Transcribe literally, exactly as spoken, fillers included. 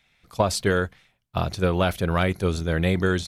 cluster uh, to the left and right. Those are their neighbors.